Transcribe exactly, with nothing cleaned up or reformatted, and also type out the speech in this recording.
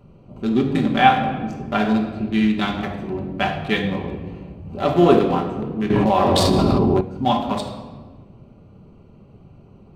The good thing about them is that they link to you, you don't have to link back generally. Avoid the ones that really high. It might cost